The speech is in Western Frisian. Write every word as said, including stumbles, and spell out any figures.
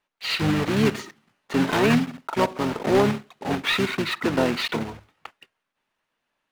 Summeriert ten ein kloppend oan om psychyske bystân.